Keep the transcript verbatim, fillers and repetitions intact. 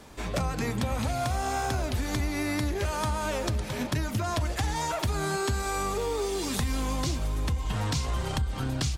I leave my heart behind if I would ever lose you.